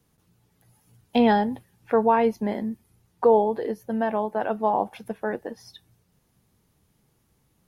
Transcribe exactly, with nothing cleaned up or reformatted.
And, for wise men, gold is the metal that evolved the furthest.